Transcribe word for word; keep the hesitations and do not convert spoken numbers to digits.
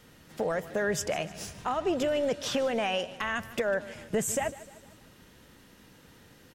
For Thursday. I'll be doing the Q and A after the set.